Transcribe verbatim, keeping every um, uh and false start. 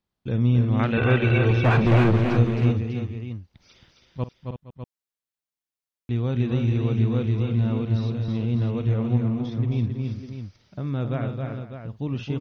الأمين وعلى آله وصحبه والتابعين لوالديه ولوالدينا وللمسلمين ولعموم المسلمين. أما بعد، يقول الشيخ